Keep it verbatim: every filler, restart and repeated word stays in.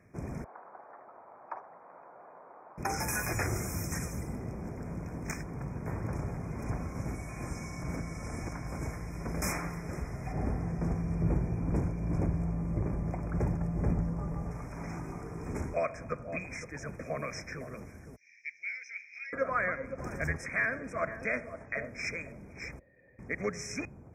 The beast is upon us, children. It wears a hide of iron, and its hands are death and change. It would seek